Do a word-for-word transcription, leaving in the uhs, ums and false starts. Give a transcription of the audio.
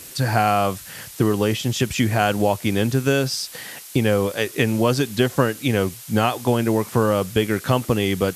to have the relationships you had walking into this? You know, and was it different, you know, not going to work for a bigger company, but